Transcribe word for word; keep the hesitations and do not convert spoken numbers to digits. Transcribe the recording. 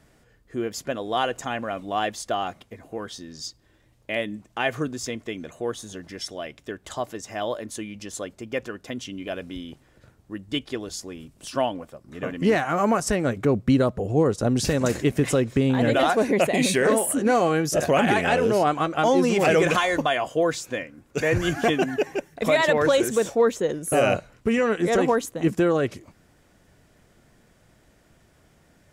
who have spent a lot of time around livestock and horses. And I've heard the same thing, that horses are just like, they're tough as hell. And so you just like, to get their attention, you got to be ridiculously strong with them. You know what I mean? Yeah, I'm not saying like go beat up a horse. I'm just saying like if it's like being. I think that's what you're saying. You sure? No, no, it was, that's what I'm getting I, I don't know. I'm, I'm, I'm only if you get hired by a horse thing, then you can. If you're at a place horses. with horses, uh, but you don't. It's like a horse thing. If they're like.